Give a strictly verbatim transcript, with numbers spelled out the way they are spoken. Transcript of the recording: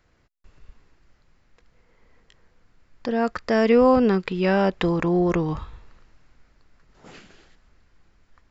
тракторенок я туруру